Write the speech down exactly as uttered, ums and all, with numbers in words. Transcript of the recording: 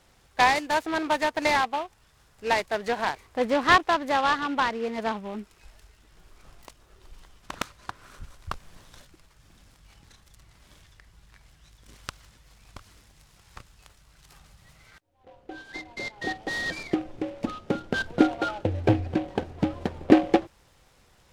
काल दस मन बजत ले आबो लाई तब जोहार तो जोहार तब जवा हम बारिये ने रहबो